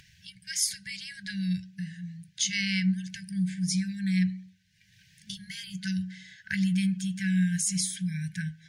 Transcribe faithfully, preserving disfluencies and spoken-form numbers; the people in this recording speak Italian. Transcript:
In questo periodo eh, c'è molta confusione in merito all'identità sessuata.